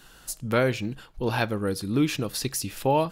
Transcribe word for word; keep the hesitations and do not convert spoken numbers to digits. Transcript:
version will have a resolution of sixty-four